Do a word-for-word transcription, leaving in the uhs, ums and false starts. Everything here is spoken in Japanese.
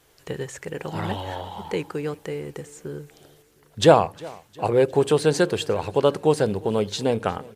ですけれどもね、持っていく予定です。じゃあ安倍校長先生としては函館高専のこのいちねんかん